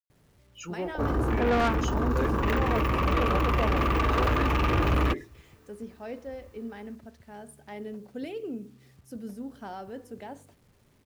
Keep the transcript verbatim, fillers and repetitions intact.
Mein Name ist dass ich heute in meinem Podcast einen Kollegen zu Besuch habe, zu Gast.